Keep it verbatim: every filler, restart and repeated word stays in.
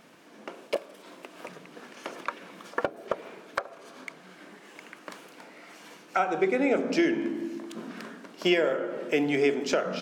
At the beginning of June, here in New Haven Church,